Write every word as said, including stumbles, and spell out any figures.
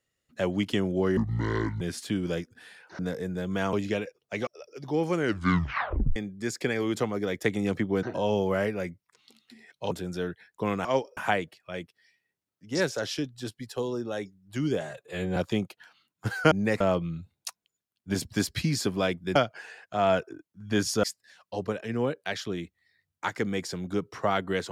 that Weekend Warrior madness too, like in the in the amount you got to like go over on an adventure and disconnect. We were talking about like taking young people in. Oh, right, like Altons are going on a oh, hike. Like, yes, I should just be totally like do that. And I think next um this this piece of like the uh this uh, oh, but you know what? Actually, I can make some good progress